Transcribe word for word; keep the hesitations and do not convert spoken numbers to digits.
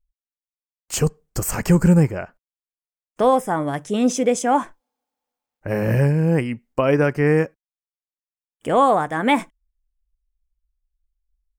ちょっと酒をくれないか。父さんは禁酒でしょ。ええー、一杯だけ。今日はダメ。